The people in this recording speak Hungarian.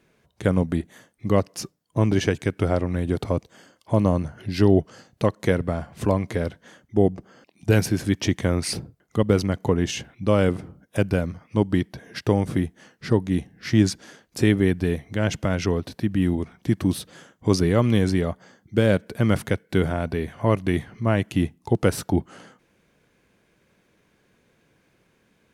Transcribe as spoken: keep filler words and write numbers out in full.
Kenobi, Gatz, Andris egy kettő három négy öt hat, Hanan, Joe, Takkerbá, Flanker, Bob, Dances with Chickens, Gabez McCollish, Daev, Edem, Nobit, Stonfi, Sogi, Siz, cé vé dé, Gáspár Zsolt, Tibiur, Titus, Hozé Amnézia, Bert, em ef kettő há dé, Hardy, Mikey, Kopescu,